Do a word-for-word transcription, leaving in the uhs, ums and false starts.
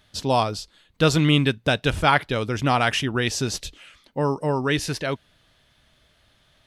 laws doesn't mean that, that de facto there's not actually racist or, or racist out.